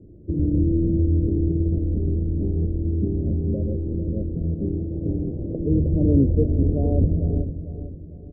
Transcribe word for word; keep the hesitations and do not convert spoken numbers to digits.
eight hundred fifty-five.